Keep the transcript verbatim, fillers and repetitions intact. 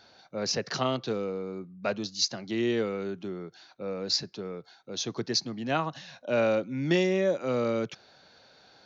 euh, cette crainte euh, bah, de se distinguer, euh, de euh, cette, euh, ce côté snobinard. Euh, mais euh,